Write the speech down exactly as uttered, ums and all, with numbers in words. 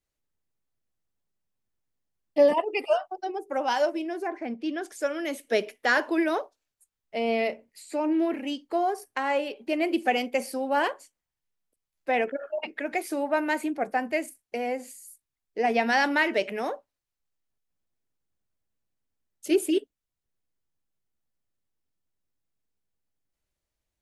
Claro que todo el mundo hemos probado vinos argentinos que son un espectáculo, eh, son muy ricos, hay, tienen diferentes uvas, pero creo que, creo que su uva más importante es, es la llamada Malbec, ¿no? Sí, sí.